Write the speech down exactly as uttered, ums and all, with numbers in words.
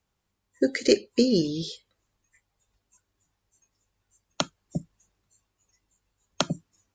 Who could it be?